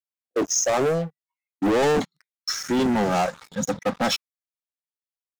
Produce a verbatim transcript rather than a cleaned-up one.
His son, Joe Primorac, is a professional.